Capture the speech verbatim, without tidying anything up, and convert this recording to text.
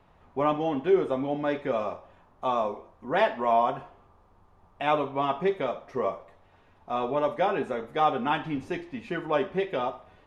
what I'm going to do is I'm going to make a, a rat rod out of my pickup truck. Uh, what I've got is I've got a nineteen sixty Chevrolet pickup